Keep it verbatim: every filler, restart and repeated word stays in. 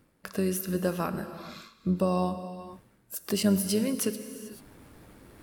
jak to jest wydawane. Bo w tysiąc dziewięćset